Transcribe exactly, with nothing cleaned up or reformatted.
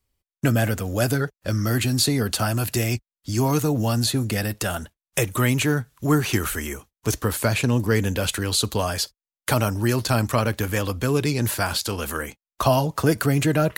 No matter the weather, emergency, or time of day, you're the ones who get it done. At Grainger, we're here for you with professional-grade industrial supplies. Count on real-time product availability and fast delivery. Call, click Grainger dot